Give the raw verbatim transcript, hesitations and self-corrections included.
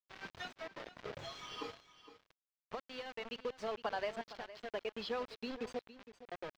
Bon dia, benvinguts al Penedès en xarxa d'aquest dijous vint i set